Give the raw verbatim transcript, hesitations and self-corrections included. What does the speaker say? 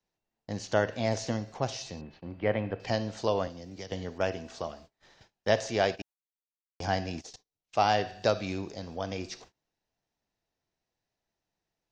and start answering questions and getting the pen flowing and getting your writing flowing. That's the idea behind these five W and one H